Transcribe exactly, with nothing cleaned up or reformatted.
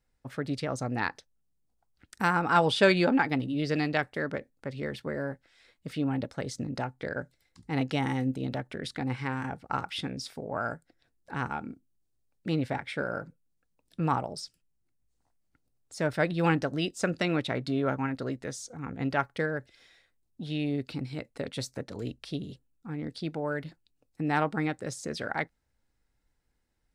for details on that. Um, I will show you, I'm not going to use an inductor, but, but here's where, if you wanted to place an inductor, and again, the inductor is going to have options for um, manufacturer models. So if I, you want to delete something, which I do, I want to delete this um, inductor, you can hit the, just the delete key on your keyboard, and that'll bring up this scissor icon.